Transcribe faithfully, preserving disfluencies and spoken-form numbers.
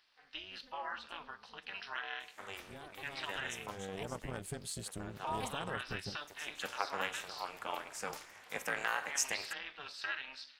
these bars over click and drag until they... Jeg var på halvfems sidste uge. Jeg starter også på det. The population ongoing, so if they're not extinct... Save those settings